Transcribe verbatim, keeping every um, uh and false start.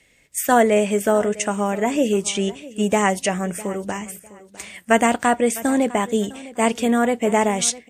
سال هزار و چهارده هجری دیده از جهان فرو بست و در قبرستان بقیع در کنار پدرش